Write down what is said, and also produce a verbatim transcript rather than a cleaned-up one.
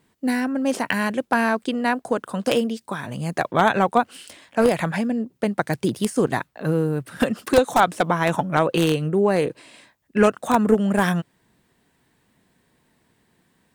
น้ำมันไม่สะอาดหรือเปล่ากินน้ำขวดของตัวเองดีกว่าอะไรเงี้ยแต่ว่าเราก็เราอยากทำให้มันเป็นปกติที่สุดอะเออเพื่อเพื่อความสบายของเราเองด้วยลดความรุงรัง